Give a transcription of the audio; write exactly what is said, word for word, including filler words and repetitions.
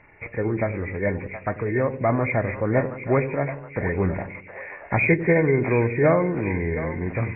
preguntas de los oyentes. Paco y yo vamos a responder vuestras preguntas. Así que ni introducción ni, ni